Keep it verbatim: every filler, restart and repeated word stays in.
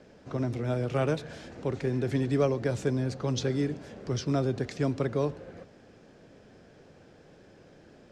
Con enfermedades raras, porque en definitiva lo que hacen es conseguir pues una detección precoz